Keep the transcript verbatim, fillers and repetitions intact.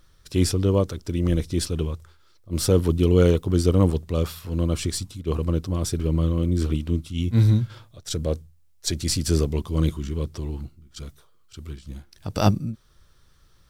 chtějí sledovat a který mě nechtějí sledovat. Tam se odděluje jakoby zrno od plev, ono na všech sítích dohromady to má asi dva miliony zhlídnutí mm-hmm. a třeba tři tisíce zablokovaných uživatelů, bych řekl, přibližně. A, a